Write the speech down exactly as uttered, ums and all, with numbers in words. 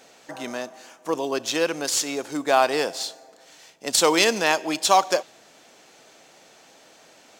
argument for the legitimacy of who God is. And so in that, we talked that